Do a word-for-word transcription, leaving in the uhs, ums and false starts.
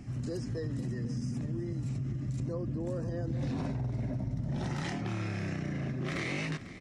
This baby is sweet. No door handle.